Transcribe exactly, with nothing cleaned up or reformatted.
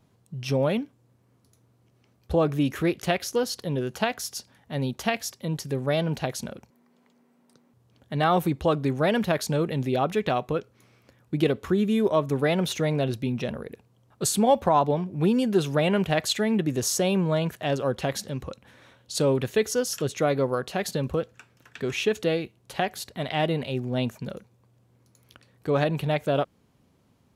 join, plug the create text list into the text, and the text into the random text node. And now if we plug the random text node into the object output, we get a preview of the random string that is being generated. A small problem, we need this random text string to be the same length as our text input. So to fix this, let's drag over our text input, go Shift A, text, and add in a length node. Go ahead and connect that up.